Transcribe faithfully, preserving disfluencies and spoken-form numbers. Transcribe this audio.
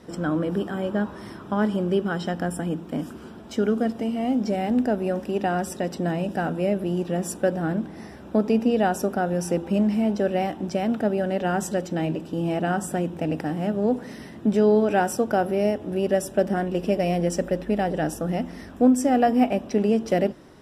रचनाओं में भी आएगा और हिंदी भाषा का साहित्य। शुरू करते हैं। जैन कवियों की रास रचनाएं काव्य वीर रस प्रधान होती थी, रासो काव्यों से भिन्न है। जो जैन कवियों ने रास रचनाएं लिखी हैं, रास साहित्य लिखा है, वो जो रासो काव्य वीर रस प्रधान लिखे गए हैं, जैसे पृथ्वीराज रासो है, उनसे अलग है। एक्चुअली ये चरित्र